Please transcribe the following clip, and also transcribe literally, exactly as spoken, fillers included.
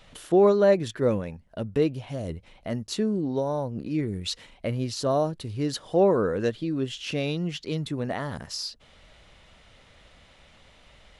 four legs growing, a big head, and two long ears, and he saw to his horror that he was changed into an ass.